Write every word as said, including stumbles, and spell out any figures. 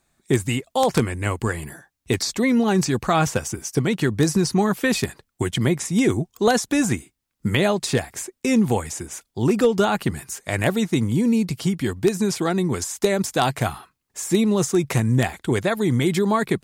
is the ultimate no-brainer. It streamlines your processes to make your business more efficient, which makes you less busy. Mail checks, invoices, legal documents, and everything you need to keep your business running with Stamps dot com. Seamlessly connect with every major market